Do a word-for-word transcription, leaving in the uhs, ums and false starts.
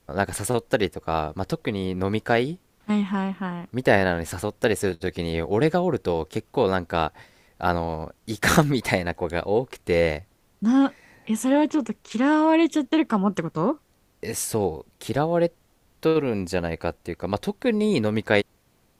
なんか誘ったりとか、まあ、特に飲み会はいはいはい。みたいなのに誘ったりするときに、俺がおると結構なんか、あの、いかんみたいな子が多くて、な、え、それはちょっと嫌われちゃってるかもってこと？え、そう、嫌われとるんじゃないかっていうか、まあ、特に飲み会